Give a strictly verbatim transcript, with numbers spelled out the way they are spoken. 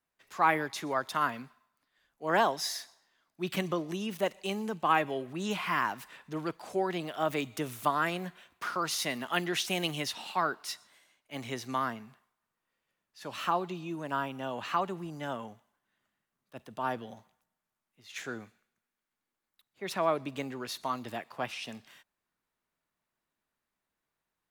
prior to our time, or else we can believe that in the Bible we have the recording of a divine person, understanding his heart and his mind. So how do you and I know, how do we know that the Bible is true? Here's how I would begin to respond to that question.